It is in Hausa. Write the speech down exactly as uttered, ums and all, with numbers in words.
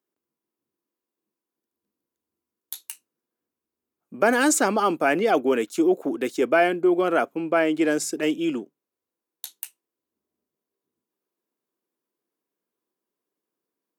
Bana an samu amfani a gonaki uku da ke bayan dogon rafin bayan gidan su Ɗan'ilo.